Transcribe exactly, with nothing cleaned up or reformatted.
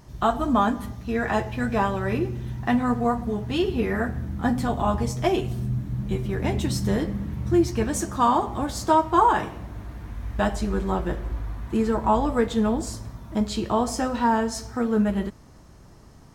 of the month here at Pure Gallery, and her work will be here until August eighth. If you're interested, please give us a call or stop by. Betsy would love it. These are all originals, and she also has her limited